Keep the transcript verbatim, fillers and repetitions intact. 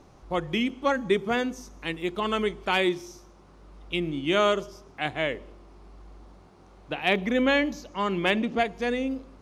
for deeper defense and economic ties in years ahead. The agreements on manufacturing